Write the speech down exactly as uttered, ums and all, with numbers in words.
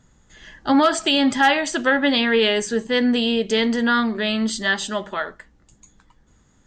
Almost the entire suburban area is within the Dandenong Range National Park.